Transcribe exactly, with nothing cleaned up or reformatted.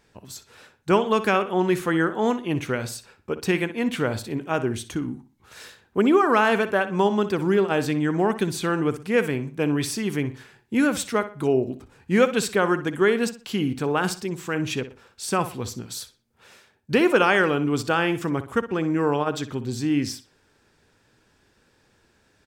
Don't look out only for your own interests, but take an interest in others too. When you arrive at that moment of realizing you're more concerned with giving than receiving, you have struck gold. You have discovered the greatest key to lasting friendship, selflessness. David Ireland was dying from a crippling neurological disease.